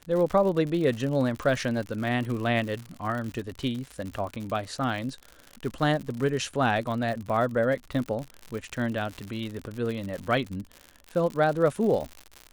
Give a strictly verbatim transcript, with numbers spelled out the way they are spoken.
There will probably be a general impression that the man who landed, armed to the teeth and talking by signs, to plant the British flag on that barbaric temple, which turned out to be the pavilion at Brighton, felt rather a fool.